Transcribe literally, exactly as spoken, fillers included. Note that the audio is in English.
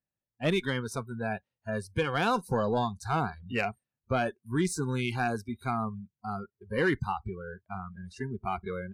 Enneagram is something that has been around for a long time. Yeah. But recently has become uh, very popular um, and extremely popular. And